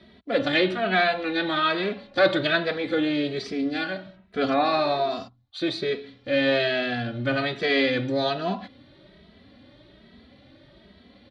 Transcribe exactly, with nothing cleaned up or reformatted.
Beh, Draper non è male, tra l'altro grande amico di, di Sinner, però sì sì, è veramente buono.